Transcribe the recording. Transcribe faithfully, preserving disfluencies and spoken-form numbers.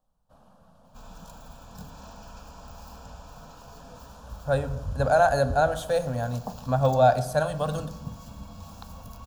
طيب، ده بقى انا ده بقى انا مش فاهم يعني. ما هو الثانوي برضو.